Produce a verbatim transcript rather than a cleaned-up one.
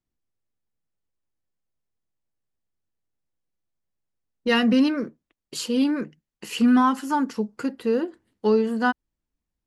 Yani benim şeyim film hafızam çok kötü. O yüzden